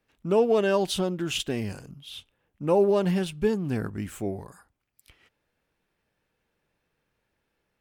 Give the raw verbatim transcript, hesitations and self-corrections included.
No one else understands. No one has been there before.